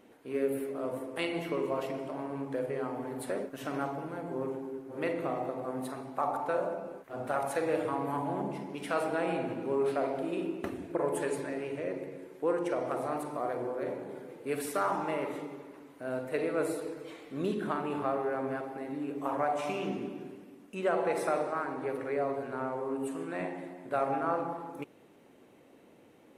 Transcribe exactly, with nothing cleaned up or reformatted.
Եվ այն ինչ որ Վաշինգտոնում տեղի ունեցել, նշանակում է, որ մեր քաղաքականության տակտը դարձել է համահունչ միջազգային որոշակի պրոցեսների հետ, որը չափազանց կարևոր է, եւ սա մեր թերևս մի քանի հարյուրամյակների առաջին իրատեսական եւ ռեալ հնարավորությունն է դառնալ